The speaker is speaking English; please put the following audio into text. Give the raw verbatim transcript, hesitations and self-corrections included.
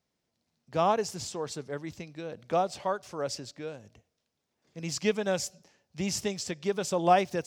God is the source of everything good. God's heart for us is good. And He's given us these things to give us a life that's